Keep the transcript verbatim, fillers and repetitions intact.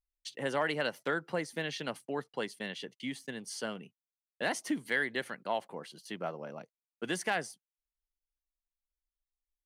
has already had a third place finish and a fourth place finish at Houston and Sony. And that's two very different golf courses too, by the way. Like, but this guy's